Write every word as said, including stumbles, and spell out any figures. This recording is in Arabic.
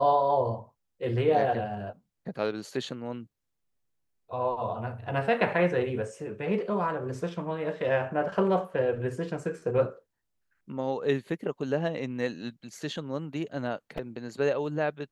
اه اه اللي هي. آه، كانت كانت على بلاي ستيشن واحد. اه انا انا فاكر حاجه زي دي، بس بعيد قوي على بلاي ستيشن واحد يا اخي، احنا دخلنا في بلاي ستيشن ستة دلوقتي. ما هو الفكرة كلها ان البلاي ستيشن واحد دي انا كان بالنسبة لي اول لعبة